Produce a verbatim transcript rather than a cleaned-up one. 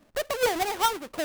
ก็ต้องอยู่ในห้องสิครู